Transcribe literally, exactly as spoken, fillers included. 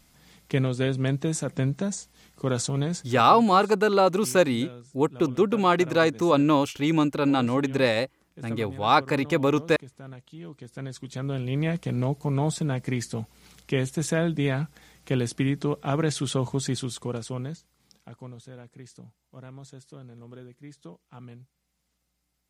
que nos des mentes atentas, corazones. ಯಾವ ಮಾರ್ಗದಲ್ಲಾದ್ರೂ ಸರಿ ಒಟ್ಟು ದುಡ್ಡು ಮಾಡಿದ್ರಾಯ್ತು ಅನ್ನೋ ಶ್ರೀಮಂತ್ರನ್ನ ನೋಡಿದ್ರೆ ನಂಗೆ ವಾಕರಿಕೆ ಬರುತ್ತೆ. que están aquí o que están escuchando en línea que no conocen a Cristo, que este sea el día que el Espíritu abre sus ojos y sus corazones a conocer a Cristo. Oramos esto en el nombre de Cristo. Amén.